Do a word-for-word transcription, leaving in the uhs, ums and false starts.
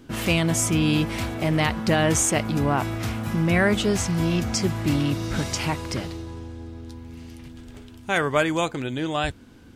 fantasy, and that does set you up. Marriages need to be protected. Hi, everybody. Welcome to New Life.